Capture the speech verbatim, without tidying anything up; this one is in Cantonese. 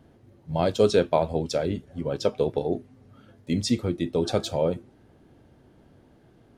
買咗隻八號仔以為執到寶，點知佢跌到七彩